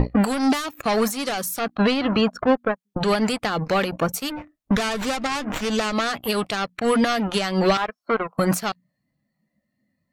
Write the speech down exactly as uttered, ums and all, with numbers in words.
गुण्डा फौजी र सतवीर बीचको प्रतिद्वन्दिता बढेपछि गाजियाबाद जिल्लामा एउटा पूर्ण ग्याङ वार सुरु हुन्छ।